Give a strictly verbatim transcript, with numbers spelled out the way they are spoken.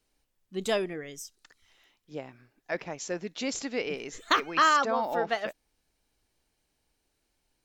The donor is. Yeah. Okay, so the gist of it is that we start off... For a bit of